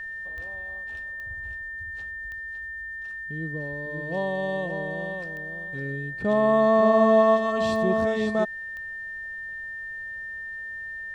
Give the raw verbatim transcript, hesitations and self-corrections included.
ای کاش تو خیمه